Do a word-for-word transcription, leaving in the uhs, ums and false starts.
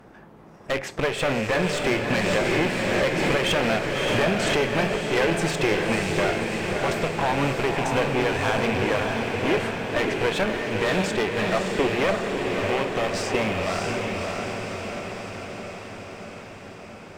Expression then statement. If expression then statement else statement. What's the common prefix that we are having here? If expression then statement. Up to here both are same.